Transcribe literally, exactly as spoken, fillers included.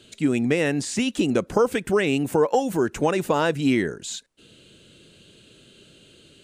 rescuing men seeking the perfect ring for over twenty-five years.